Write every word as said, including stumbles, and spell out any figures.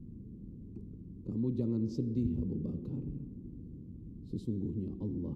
Kamu jangan sedih Abu Bakar. Sesungguhnya Allah